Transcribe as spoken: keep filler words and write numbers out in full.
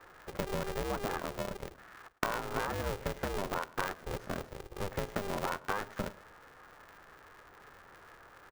که مورد ما در آوردیم. اول روکش موقت میسازیم. روکش موقت رو